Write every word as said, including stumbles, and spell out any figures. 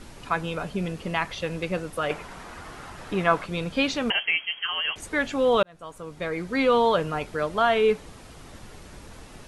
talking about human connection, because it's like, you know, communication, spiritual, and it's also very real and like real life.